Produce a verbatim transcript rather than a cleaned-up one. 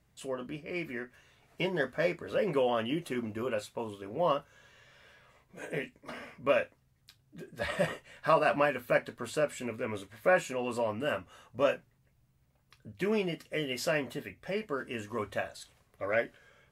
sort of behavior in their papers. They can go on YouTube and do it, I suppose they want. But how that might affect the perception of them as a professional is on them. But doing it in a scientific paper is grotesque, all right?